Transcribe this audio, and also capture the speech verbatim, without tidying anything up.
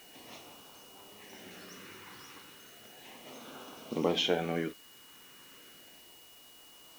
Большая, но уютная.